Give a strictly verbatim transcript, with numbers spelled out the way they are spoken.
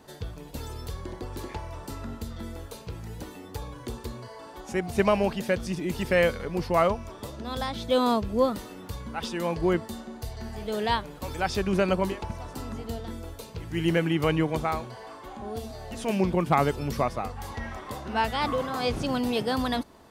C'est maman qui fait qui fait mouchoir? Non, l'acheter en gros. L'acheter en gros. dix dollars. L'acheter douzaine dans combien? soixante-dix dollars. Et puis lui-même, il vend comme ça? Oui. Qui sont les gens qui font avec mouchoir ça? Je ne sais pas, et si on me